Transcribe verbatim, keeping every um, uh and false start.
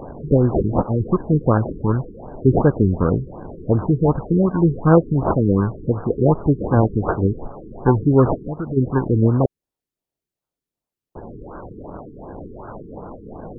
Daisy, I took my question, the second day, and she had hardly helped me say that she acted selfishly, and she was evidently in a